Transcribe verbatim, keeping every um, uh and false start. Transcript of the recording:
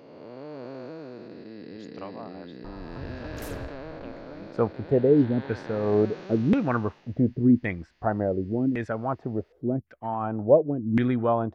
Es troba a So for today's episode, I really want to ref- do three things primarily. One is I want to reflect on what went really well in